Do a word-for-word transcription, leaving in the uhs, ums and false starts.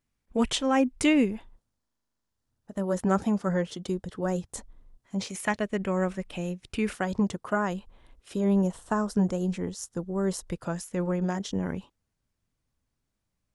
What shall I do? But there was nothing for her to do but wait, and she sat at the door of the cave, too frightened to cry, fearing a thousand dangers, the worse because they were imaginary.